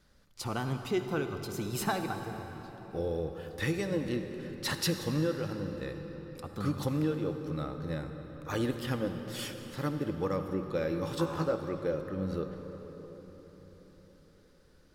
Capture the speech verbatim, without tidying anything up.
저라는 필터를 거쳐서 이상하게 만드는 거죠. 어, 대개는 이제 자체 검열을 하는데 어떤 그 검열이 없구나. 그냥 아 이렇게 하면 사람들이 뭐라 부를 거야, 이거 허접하다 부를 거야 그러면서